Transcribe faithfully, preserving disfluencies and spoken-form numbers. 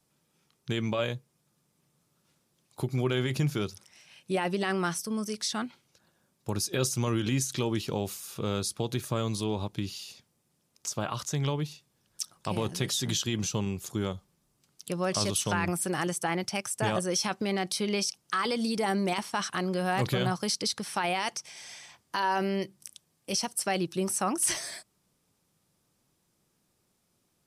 nebenbei gucken, wo der Weg hinführt. Ja, wie lange machst du Musik schon? Boah, das erste Mal released, glaube ich, auf äh, Spotify und so habe ich zwanzig achtzehn, glaube ich. Okay, aber also Texte schon geschrieben schon früher. Ihr wollt also jetzt fragen, sind alles deine Texte? Ja. Also ich habe mir natürlich alle Lieder mehrfach angehört okay. und auch richtig gefeiert. Ähm, ich habe zwei Lieblingssongs.